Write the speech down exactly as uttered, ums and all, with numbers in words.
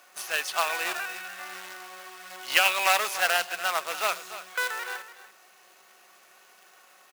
çağlayıp yağları sərhəddindən atacaq.